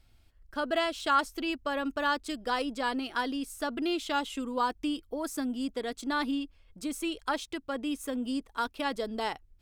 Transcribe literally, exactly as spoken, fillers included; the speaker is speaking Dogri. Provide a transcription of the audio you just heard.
खबरै शास्त्री परंपरा च गाई जाने आह्‌ली सभनें शा शुरुआती ओह् संगीत रचना ही जिसी अश्टपदी संगीत आखेआ जंदा ऐ।